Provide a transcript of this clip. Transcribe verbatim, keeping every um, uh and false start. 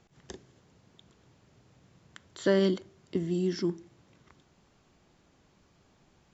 цель вижу